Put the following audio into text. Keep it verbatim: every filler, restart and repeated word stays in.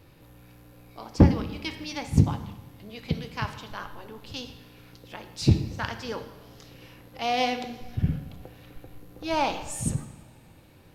Well, I'll tell you what, you give me this one, and you can look after that one, okay? Right, is that a deal? Um, yes.